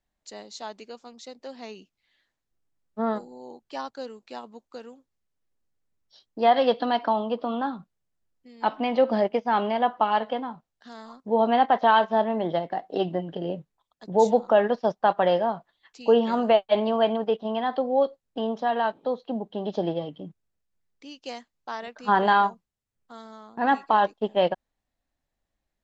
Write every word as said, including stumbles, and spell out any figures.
चाहे शादी का फंक्शन तो है ही। हाँ तो क्या करूँ, क्या बुक करूँ? यार, ये तो मैं कहूंगी तुम ना हम्म। अपने जो घर के सामने वाला पार्क है ना, हाँ। वो हमें ना पचास हजार में मिल जाएगा एक दिन के लिए। वो अच्छा। बुक कर लो, सस्ता पड़ेगा। कोई ठीक है। हम वेन्यू वेन्यू देखेंगे ना, तो वो तीन चार लाख तो उसकी बुकिंग ही चली जाएगी। ठीक है, पार्क ठीक खाना, रहेगा। हाँ है ना, ठीक है पार्क ठीक ठीक है। रहेगा।